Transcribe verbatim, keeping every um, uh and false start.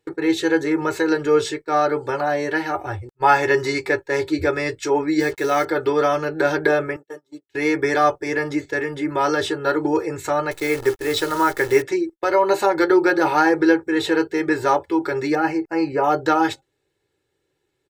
Pressure जे मसइलनि जो शिकार बणाए रहिया आहिनि। माहिरनि जी हिक तहक़ीक़ में चोवीह कलाक दौरान ॾह ॾह मिंटनि जी टे भेरा पेरनि जी तरियुनि जी मालिश न रुॻो इंसान खे डिप्रेशन मां कढे थी, पर उन सां गॾोगॾु हाई ब्लड प्रेशर ते बि ज़ाब्तो कंदी आहे ऐं याददाश्त